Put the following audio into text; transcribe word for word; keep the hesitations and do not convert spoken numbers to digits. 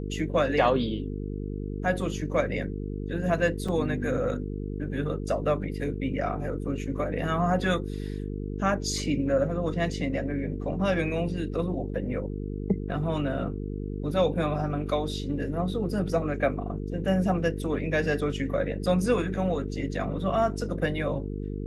区块链交易，他在做区块链，就是他在做那个，就比如说找到比特币啊，还有做区块链，然后他就他请了，他说我现在请了两个员工，他的员工是都是我朋友，然后呢，我知道我朋友还蛮高薪的，然后说我真的不知道他们在干嘛，但是他们在做，应该是在做区块链。总之我就跟我姐讲，我说啊，这个朋友。